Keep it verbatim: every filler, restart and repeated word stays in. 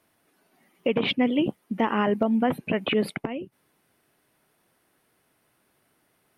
Additionally, the album was produced by